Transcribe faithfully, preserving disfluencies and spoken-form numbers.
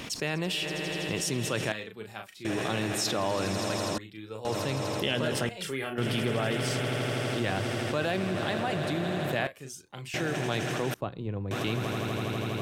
Spanish, and it seems like I would have to uninstall and like redo the whole thing. Yeah, but that's like hey, three hundred gigabytes. Yeah, but I'm I might do that because I'm sure my profile, you know, my game